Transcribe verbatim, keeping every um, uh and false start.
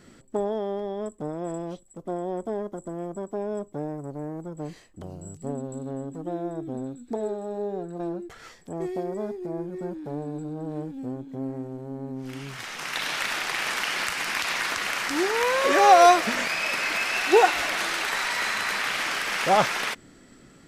Ja. Ja.